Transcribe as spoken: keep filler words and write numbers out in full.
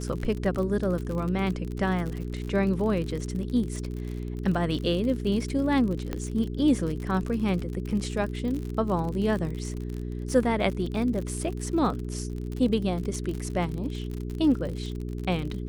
also picked up a little of the Romantic dialect during voyages to the east, and by the aid of these two languages he easily comprehended the construction of all the others, so that at the end of six months he began to speak Spanish, English, and